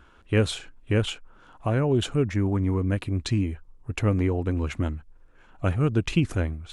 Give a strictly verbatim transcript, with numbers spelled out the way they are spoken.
"Yes, yes, I always heard you when you were making tea," returned the old Englishman. "I heard the tea things.